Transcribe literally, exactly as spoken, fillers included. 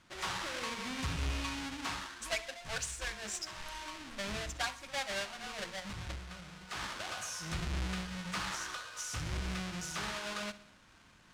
It's like the forces are just bringing us back together over and over again.